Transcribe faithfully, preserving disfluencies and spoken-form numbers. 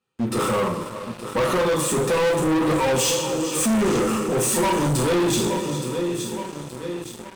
te gaan, maar kan het vertaald worden als vurig of vlammend wezen.